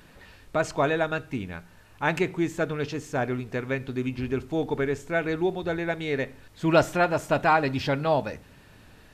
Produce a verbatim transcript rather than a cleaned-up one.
Pasquale la mattina. Anche qui è stato necessario l'intervento dei vigili del fuoco per estrarre l'uomo dalle lamiere sulla strada statale diciannove.